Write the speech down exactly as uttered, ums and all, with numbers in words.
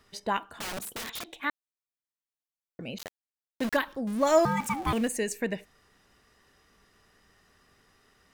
dot com slash account information. We've got loads of bonuses for the